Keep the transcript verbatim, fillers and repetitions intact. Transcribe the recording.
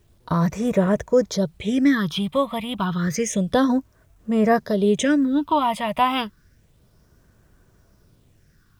आधी रात को जब भी मैं अजीबोगरीब आवाजें सुनता हूँ, मेरा कलेजा मुंह को आ जाता है।